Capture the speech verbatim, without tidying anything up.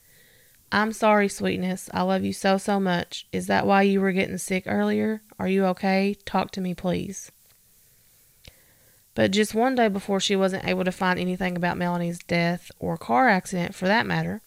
I'm sorry, sweetness. I love you so, so much. Is that why you were getting sick earlier? Are you okay? Talk to me, please. But just one day before she wasn't able to find anything about Melanie's death or car accident for that matter,